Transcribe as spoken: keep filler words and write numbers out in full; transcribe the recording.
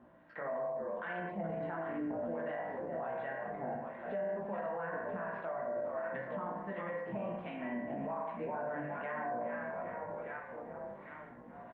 Girls, I intend to tell you before that was why Jessica, just before the last pass started, Miss Tom Sidderis Kane came in and walked to the other end of the gallery.